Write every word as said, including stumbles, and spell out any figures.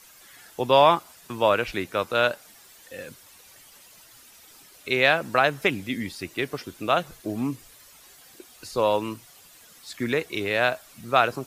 Og da var det slik at eh, jeg ble veldig usikker på slutten der om sånn, skulle jeg være sånn